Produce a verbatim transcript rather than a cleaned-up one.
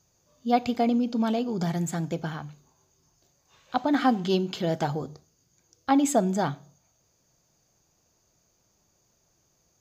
या ठिकाणी मी तुम्हाला एक उदाहरण सांगते पहा. आपण हा गेम खेळत आहोत आणि समजा